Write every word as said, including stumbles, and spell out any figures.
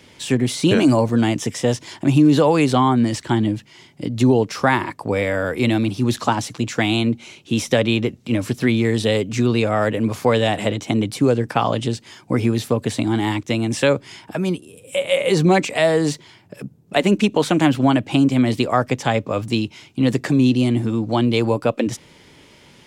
sort of seeming yeah. overnight success. I mean, he was always on this kind of dual track where, you know, I mean, he was classically trained. He studied, you know, for three years at Juilliard, and before that had attended two other colleges where he was focusing on acting. And so, I mean, as much as I think people sometimes want to paint him as the archetype of the, you know, the comedian who one day woke up and